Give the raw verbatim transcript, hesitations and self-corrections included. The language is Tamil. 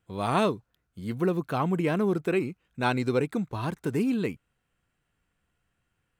வாவ்! இவ்வளவு காமெடியான ஒருத்தரை நான் இதுவரைக்கும் பார்த்ததே இல்லை.